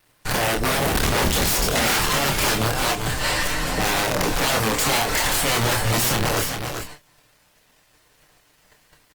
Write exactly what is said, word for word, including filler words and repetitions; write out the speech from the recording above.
Track for the